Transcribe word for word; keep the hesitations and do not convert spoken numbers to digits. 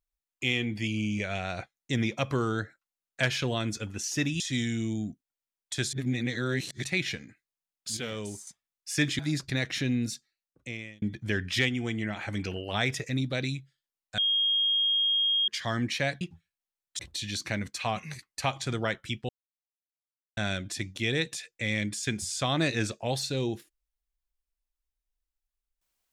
in the uh, in the upper echelons of the city to to an irritation. So yes. Since you have these connections and they're genuine, you're not having to lie to anybody. Uh, charm check to just kind of talk talk to the right people um, to get it. And since Sana is also